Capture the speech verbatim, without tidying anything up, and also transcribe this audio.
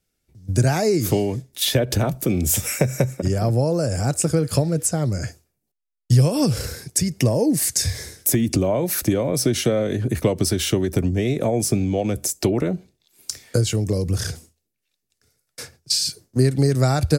drei von Chat Happens. Jawohl, herzlich willkommen zusammen. Ja, die Zeit läuft. Die Zeit läuft, ja. Es ist, äh, ich, ich glaube, es ist schon wieder mehr als einen Monat durch. Es ist unglaublich. Wir, wir werden